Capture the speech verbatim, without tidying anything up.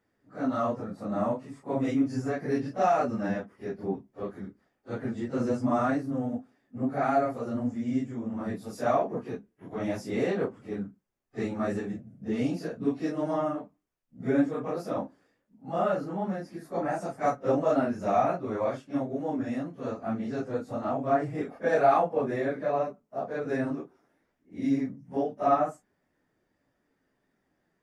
o canal tradicional que ficou meio desacreditado, né? Porque tu, tu, tu acredita às vezes mais no, no cara fazendo um vídeo numa rede social, porque tu conhece ele, ou porque ele tem mais evidência, do que numa grande corporação. Mas no momento que isso começa a ficar tão banalizado, eu acho que em algum momento a, a mídia tradicional vai recuperar o poder que ela está perdendo e voltar